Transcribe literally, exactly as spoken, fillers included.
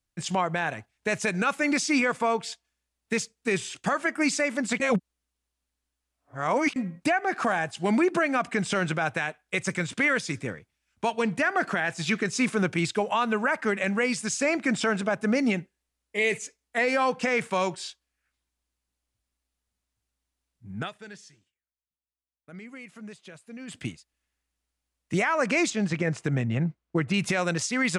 and Smartmatic. That said, nothing to see here, folks. This is perfectly safe and secure. Democrats, when we bring up concerns about that, it's a conspiracy theory. But when Democrats, as you can see from the piece, go on the record and raise the same concerns about Dominion, it's A-OK, folks. Nothing to see. Let me read from this Just the News piece. The allegations against Dominion were detailed in a series of